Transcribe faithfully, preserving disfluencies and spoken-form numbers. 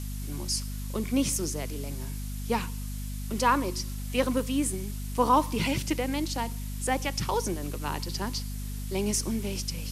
muss und nicht so sehr die Länge. Ja, und damit wäre bewiesen, worauf die Hälfte der Menschheit seit Jahrtausenden gewartet hat. Länge ist unwichtig.